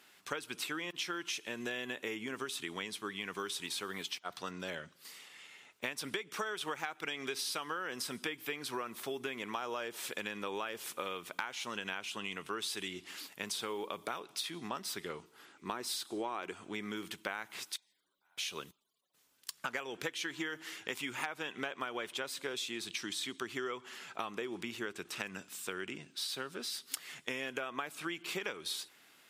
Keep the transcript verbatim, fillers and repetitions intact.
Presbyterian church, and then a university, Waynesburg University, serving as chaplain there. And some big prayers were happening this summer, and some big things were unfolding in my life and in the life of Ashland and Ashland University. And so about two months ago, my squad, we moved back to Ashland. I've got a little picture here. If you haven't met my wife, Jessica, she is a true superhero. Um, they will be here at the ten thirty service. And uh, my three kiddos.